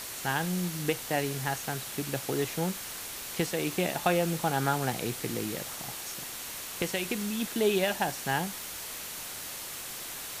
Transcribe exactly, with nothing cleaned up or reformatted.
مثلا بهترین هستن تو فیلد خودشون کسایی که هایر میکنن معمولا ای پلیر خاصه. کسایی که بی پلیر هستن